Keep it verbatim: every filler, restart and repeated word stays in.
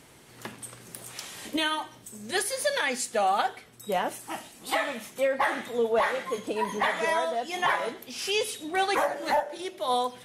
Now, this is a nice dog. Yes. She would scare people away if they came to the door. Well, That's you know, good. She's really good with people.